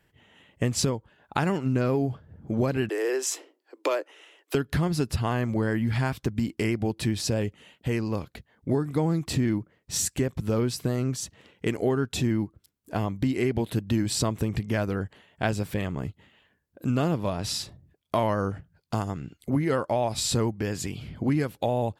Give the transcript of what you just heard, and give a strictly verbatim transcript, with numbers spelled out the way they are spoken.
And so I don't know what it is, but there comes a time where you have to be able to say, hey, look, we're going to skip those things in order to um, be able to do something together as a family. None of us are, um, we are all so busy. We have all